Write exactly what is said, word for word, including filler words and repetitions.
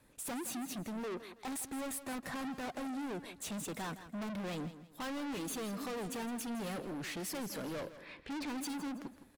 详情请登录 s b s dot com dot a u 前斜杠 mentoring。华人远县后丽江今年五十岁左右，平常几乎不